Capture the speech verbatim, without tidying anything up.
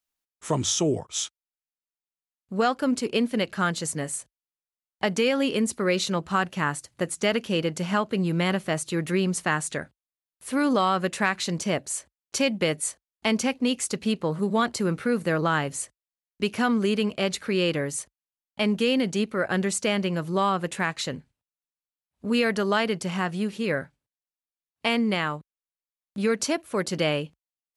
From Source. Welcome to Infinite Consciousness, a daily inspirational podcast that's dedicated to helping you manifest your dreams faster. Through law of attraction tips, tidbits, and techniques to people who want to improve their lives, become leading-edge creators, and gain a deeper understanding of law of attraction. We are delighted to have you here. And now, your tip for today: